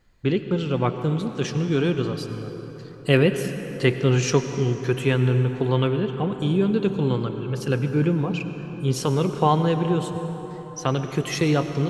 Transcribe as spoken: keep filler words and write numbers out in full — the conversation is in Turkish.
Black Mirror'a baktığımızda da şunu görüyoruz aslında. Evet, teknoloji çok kötü yönlerini kullanabilir ama iyi yönde de kullanılabilir. Mesela bir bölüm var, insanları puanlayabiliyorsun. Sana bir kötü şey yaptığında